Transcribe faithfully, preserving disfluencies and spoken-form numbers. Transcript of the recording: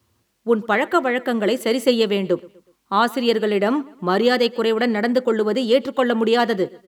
உன் பழக்கவழக்கங்களை சரிசெய்ய வேண்டும். ஆசிரியர்களிடம் மரியாதைக் குறைவுடன் நடந்து கொள்ளுவது ஏற்றுக்கொள்ள முடியாதது.